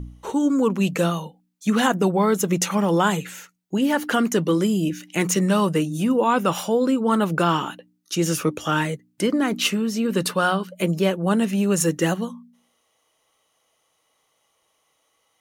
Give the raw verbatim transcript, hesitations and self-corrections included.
whom would we go? You have the words of eternal life. We have come to believe and to know that you are the Holy One of God. Jesus replied, Didn't I choose you, the twelve, and yet one of you is a devil?